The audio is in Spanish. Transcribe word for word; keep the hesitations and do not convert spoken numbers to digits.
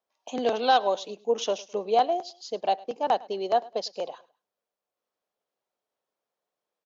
En los lagos y cursos fluviales se practica la actividad pesquera.